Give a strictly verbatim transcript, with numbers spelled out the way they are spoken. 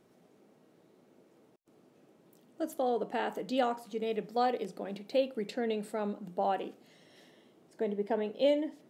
Let's follow the path that deoxygenated blood is going to take, returning from the body. It's going to be coming in